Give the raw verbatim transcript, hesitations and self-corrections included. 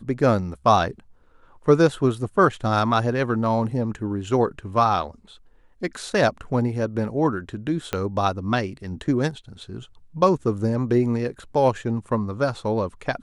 begun the fight, for this was the first time I had ever known him to resort to violence, except when he had been ordered to do so by the mate in two instances, both of them being the expulsion from the vessel of Captain